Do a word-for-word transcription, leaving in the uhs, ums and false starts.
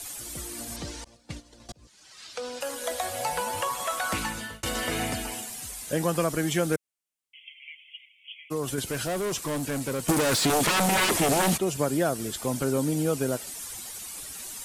En cuanto a la previsión de los despejados, con temperaturas sin cambio y vientos variables, con predominio de la